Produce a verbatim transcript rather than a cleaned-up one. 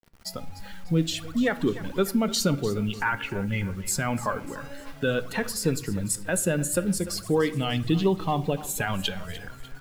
systems, which you have to admit, that's much simpler than the actual name of its sound hardware, the Texas Instruments S N seven six four eight nine Digital Complex Sound Generator.